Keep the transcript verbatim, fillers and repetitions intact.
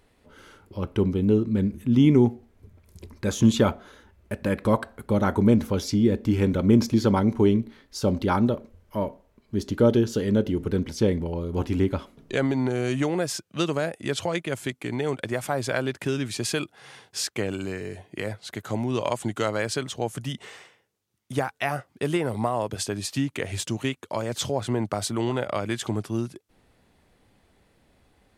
og dumpe ned. Men lige nu, der synes jeg, at der er et godt, godt argument for at sige, at de henter mindst lige så mange point som de andre, og hvis de gør det, så ender de jo på den placering, hvor, hvor de ligger. Jamen Jonas, ved du hvad? Jeg tror ikke, jeg fik nævnt, at jeg faktisk er lidt kedelig, hvis jeg selv skal, ja, skal komme ud og offentliggøre, hvad jeg selv tror, fordi jeg er, jeg læner meget op af statistik, af historik, og jeg tror simpelthen Barcelona og Atletico Madrid